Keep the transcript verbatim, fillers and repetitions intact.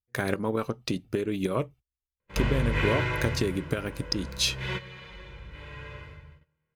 kare ma weko tic bedo yot ki bene gwok ka ce gipeke ki tic.